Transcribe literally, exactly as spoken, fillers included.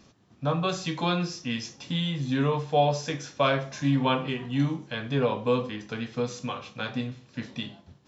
Number sequence is T zero four six five three one eight U and date of birth is thirty-first March nineteen fifty.